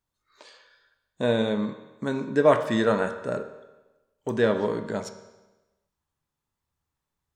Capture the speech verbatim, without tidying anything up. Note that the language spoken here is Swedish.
Um, men det var fyra nätter och det var ganska